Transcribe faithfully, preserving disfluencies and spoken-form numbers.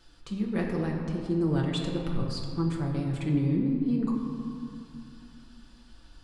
Do you recollect taking the letters to the post on Friday afternoon? He inquired.